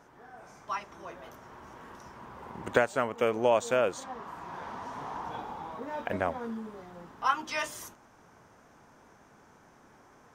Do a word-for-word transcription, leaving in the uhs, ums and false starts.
by appointment. But that's not what the law says. I know. I'm just